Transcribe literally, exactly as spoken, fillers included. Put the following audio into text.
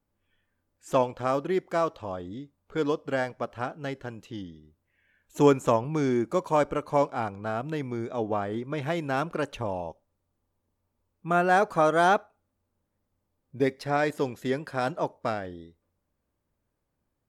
สองเท้ารีบก้าวถอยเพื่อลดแรงปะทะในทันทีส่วนสองมือก็คอยประคองอ่างน้ำในมือเอาไว้ไม่ให้น้ำกระชอกมาแล้วขอรับเด็กชายส่งเสียงขานออกไป